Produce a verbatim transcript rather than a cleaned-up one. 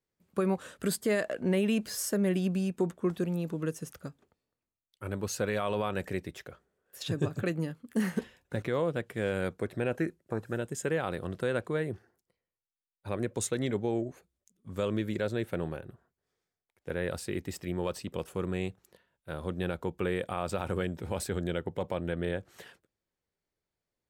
pojmu. Prostě nejlíp se mi líbí popkulturní publicistka. A nebo seriálová nekritička. Třeba, klidně. Tak jo, tak pojďme na, ty, pojďme na ty seriály. Ono to je takovej, hlavně poslední dobou, velmi výrazný fenomén, který asi i ty streamovací platformy hodně nakoply a zároveň toho asi hodně nakopla pandemie.